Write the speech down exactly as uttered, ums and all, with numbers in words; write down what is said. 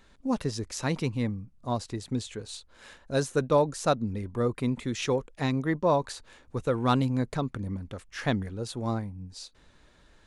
"What is exciting him?" asked his mistress, as the dog suddenly broke into short, angry barks with a running accompaniment of tremulous whines.